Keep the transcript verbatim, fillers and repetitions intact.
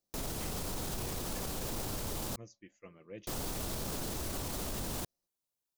Must be from a regiment.